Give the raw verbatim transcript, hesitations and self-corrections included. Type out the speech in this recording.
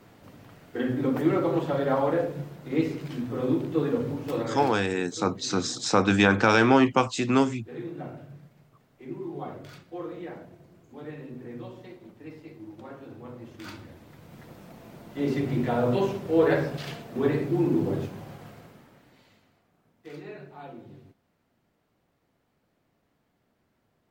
Pero lo primero que vamos a ver ahora es el producto de los cursos de l'écran et ça, ça, ça devient carrément une partie de nos vies. En Uruguay, por día, mueren entre doce y trece uruguayos de muerte súbita. Quiere decir que cada dos horas muere un uruguayo. Tener a alguien